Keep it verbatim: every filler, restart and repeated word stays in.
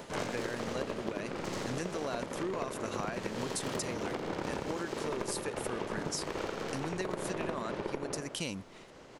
the bear and led it away, and then the lad threw off the hide and went to a tailor, and ordered clothes fit for a prince. And when they were fitted on, he went to the king,